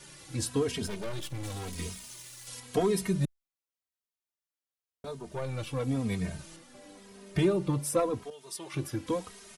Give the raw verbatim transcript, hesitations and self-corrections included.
источник загадочной мелодии. Поиски буквально ошеломил меня. Пел тот самый полузасохший цветок,